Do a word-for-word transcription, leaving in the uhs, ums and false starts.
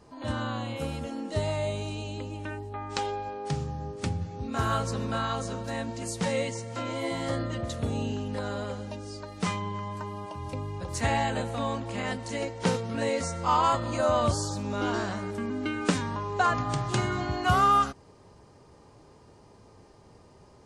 Night and day, miles and miles of empty space in between us. A telephone can't take the place of your smile, but you